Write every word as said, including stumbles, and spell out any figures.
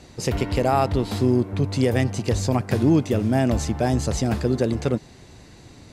Si è chiacchierato su tutti gli eventi che sono accaduti, almeno si pensa siano accaduti all'interno